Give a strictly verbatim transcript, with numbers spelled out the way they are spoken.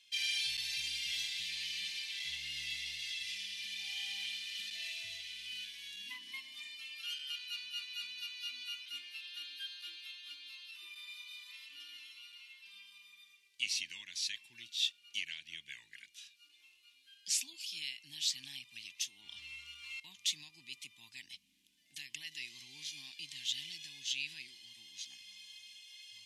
Isidora Sekulić i Radio Beograd. Sluh je naše najbolje čulo. Oči mogu biti pogane, da gledaju ružno i da žele da uživaju u ružnom.